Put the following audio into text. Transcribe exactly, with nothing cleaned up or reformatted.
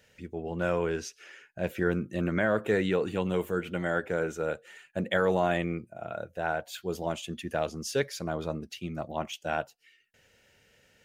people will know is if you're in, in America, you'll you'll know Virgin America is a an airline uh, that was launched in two thousand six, and I was on the team that launched that